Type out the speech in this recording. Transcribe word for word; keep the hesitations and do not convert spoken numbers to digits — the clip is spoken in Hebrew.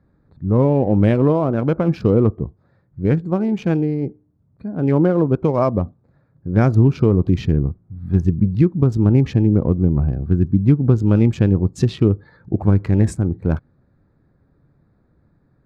לא אומר לו, אני הרבה פעמים שואל אותו. ויש דברים שאני, כן, אני אומר לו בתור אבא. ואז הוא שואל אותי שאלות. וזה בדיוק בזמנים שאני מאוד ממהר. וזה בדיוק בזמנים שאני רוצה שהוא כבר ייכנס למקלחת.